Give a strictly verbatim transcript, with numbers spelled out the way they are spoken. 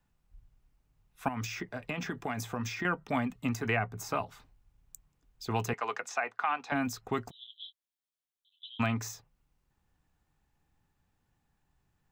from uh, entry points from SharePoint into the app itself. So we'll take a look at site contents, quick links.